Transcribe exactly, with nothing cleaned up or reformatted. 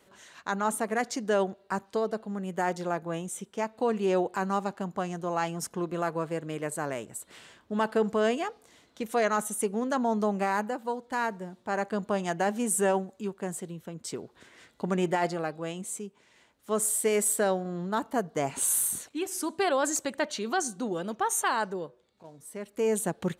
A nossa gratidão a toda a comunidade lagoense que acolheu a nova campanha do Lions Clube Lagoa Vermelha Azaleias. Uma campanha que foi a nossa segunda mondongada voltada para a campanha da visão e o câncer infantil. Comunidade lagoense, vocês são nota dez. E superou as expectativas do ano passado. Com certeza, porque